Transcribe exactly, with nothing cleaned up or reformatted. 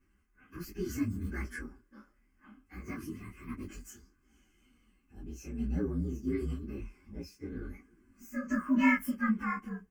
Pospíš za nimi, Barču. Zavři vrátka na pečecí. Aby se mi neunízdili někde ve stodole. Jsou to chudáci, pan táto.